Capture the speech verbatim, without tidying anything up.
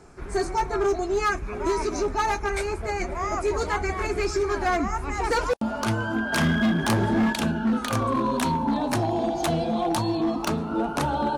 Să scoatem România din subjugarea care este ținută de treizeci și unu de ani. Să fie...